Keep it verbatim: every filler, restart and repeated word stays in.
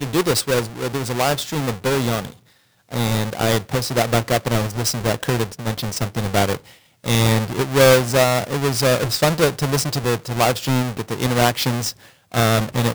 to do this was there was a live stream of Biryani, and I had posted that back up, and I was listening to that. Kurt had mentioned something about it, and it was uh, it was uh, it was fun to, to listen to the to live stream, get the interactions, um, and it